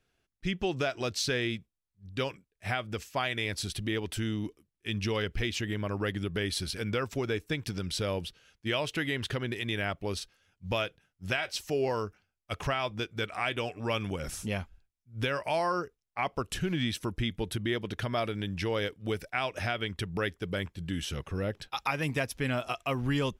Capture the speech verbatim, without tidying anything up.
people that, let's say, don't have the finances to be able to enjoy a Pacer game on a regular basis, and therefore they think to themselves, the All-Star Game's coming to Indianapolis, but that's for a crowd that, that I don't run with. Yeah. There are opportunities for people to be able to come out and enjoy it without having to break the bank to do so, correct? I think that's been a, a real